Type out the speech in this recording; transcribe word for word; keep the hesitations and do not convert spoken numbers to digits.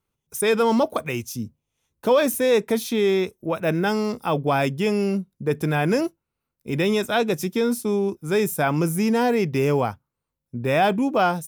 sai ya zama makwaɗaici. Kawai sai ya kashe waɗannan agwagin da tunanin idan ya tsaga cikinsu zai samu zinare da yawa. Da ya duba